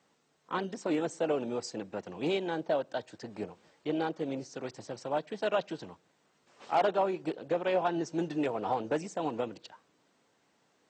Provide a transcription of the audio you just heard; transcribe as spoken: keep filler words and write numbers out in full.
አንድ ሰው የመሰለውን የሚወስንበት ነው ይሄ እናንተ ያወጣችሁት ህግ ነው የእናንተ ሚኒስትሮች ተሰብስባችሁ የሰራችሁት ነው አረጋዊ ገብረ ዮሐንስ ምንድነው የሆነ አሁን በዚህ ሰሞን በምርጫ